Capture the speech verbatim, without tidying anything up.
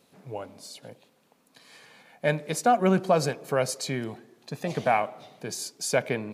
ones, right? And it's not really pleasant for us to, to think about this second